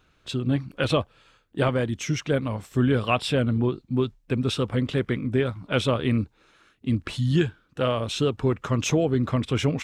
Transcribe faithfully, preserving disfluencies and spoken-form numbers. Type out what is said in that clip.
tiden, ikke? Altså, jeg har været i Tyskland og følge retssagerne mod, mod dem, der sidder på anklagebænken der. Altså en, en pige, der sidder på et kontor ved en koncentrations